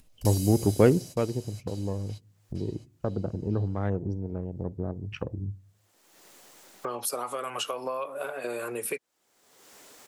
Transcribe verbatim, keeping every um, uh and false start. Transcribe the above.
مظبوط وكويس. بعد كده ان شاء الله يعني ابدا انقلهم معايا باذن الله يا رب العالمين ان شاء الله. اه بصراحة فعلا ما شاء الله، آه، يعني